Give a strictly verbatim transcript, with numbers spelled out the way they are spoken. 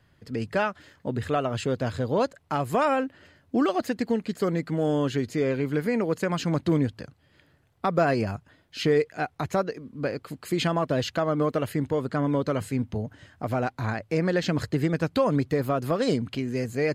בעיקר, או בכלל הרשויות האחרות, אבל הוא לא רוצה תיקון קיצוני כמו שהציע יריב לוין, הוא רוצה משהו מתון יותר. הבעיה, שהצד, כפי שאמרת, יש כמה מאות אלפים פה וכמה מאות אלפים פה, אבל הם אלה שמכתיבים את הטון מטבע הדברים, כי זה, זה